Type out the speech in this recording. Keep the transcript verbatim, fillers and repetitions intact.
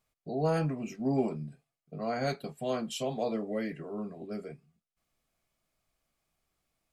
The land was ruined, and I had to find some other way to earn a living.